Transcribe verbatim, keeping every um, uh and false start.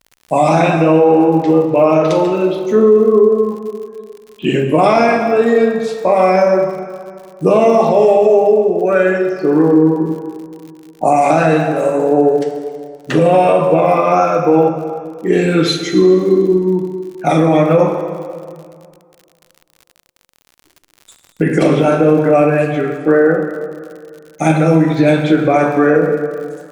I know the Bible is true, divinely inspired the whole way through. I know the Bible is true. How do I know? Because I know God answers prayer. I know He's answered my prayer.